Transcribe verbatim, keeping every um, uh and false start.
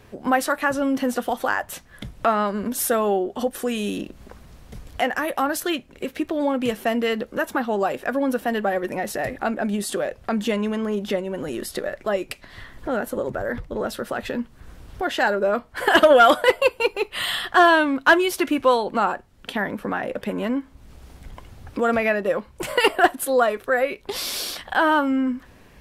my sarcasm tends to fall flat. Um, so hopefully, and I honestly, if people want to be offended, that's my whole life. Everyone's offended by everything I say. I'm, I'm used to it. I'm genuinely, genuinely used to it. Like, oh, that's a little better. A little less reflection. More shadow, though. Oh, well. um, I'm used to people not caring for my opinion. What am I gonna do? That's life, right? Um,